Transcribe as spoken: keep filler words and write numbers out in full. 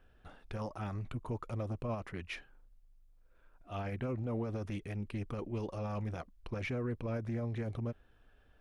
tell Anne to cook another partridge." "I don't know whether the innkeeper will allow me that pleasure," replied the young gentleman.